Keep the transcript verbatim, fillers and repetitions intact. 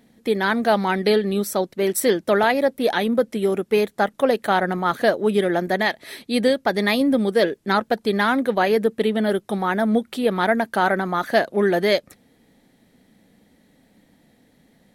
நான்காம் ஆண்டில் new south வேல்ஸில் தொள்ளாயிரத்தி ஐம்பத்தி ஒரு பேர் தற்கொலை காரணமாக உயிரிழந்தனர். இது பதினைந்து முதல் நாற்பத்தி நான்கு வயது பிரிவினருக்குமான முக்கிய மரண காரணமாக உள்ளது.